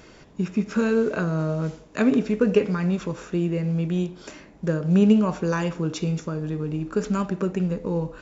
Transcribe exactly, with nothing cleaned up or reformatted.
if people uh I mean if people get money for free then maybe the meaning of life will change for everybody because now people think that oh